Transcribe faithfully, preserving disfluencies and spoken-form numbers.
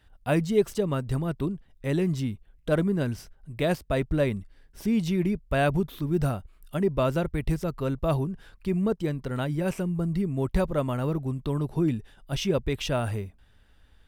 आयजीएक्सच्या माध्यमातून LNG, terminals, gas pipeline, CGD पायाभूत सुविधा आणि बाजारपेठेचा कल पाहून किंमत यंत्रणा यासंबंधी मोठ्या प्रमाणावर गुंतवणूक होईल, अशी अपेक्षा आहे.